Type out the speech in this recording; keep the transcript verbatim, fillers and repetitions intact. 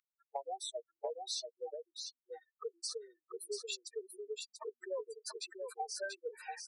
Pendant son pendant son voyage aussi, connaissait connaissait connaissait le français, le français,